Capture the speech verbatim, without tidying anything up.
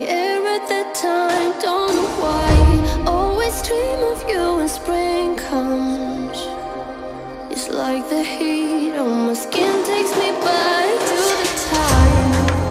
Here at that time, don't know why. Always dream of you when spring comes. It's like the heat on my skin takes me back to the time